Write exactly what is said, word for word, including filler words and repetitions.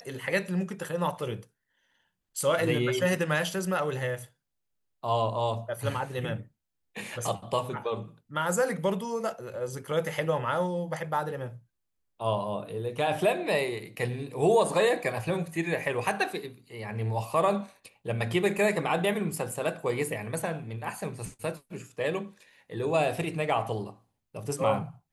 الحاجات اللي ممكن تخليني اعترض، سواء زي ايه؟ المشاهد اللي ملهاش لازمه او الهيافه اه اه. في افلام عادل امام. بس اتفق مع, برضه. مع ذلك برضو لا، ذكرياتي حلوه معاه وبحب عادل امام. اه اه، اللي كافلام كان وهو صغير كان افلامه كتير حلو، حتى في يعني مؤخرا لما كبر كده كان قاعد بيعمل مسلسلات كويسه. يعني مثلا من احسن المسلسلات اللي شفتها له اللي هو فرقه ناجي عطا الله، لو تسمع اه عنه.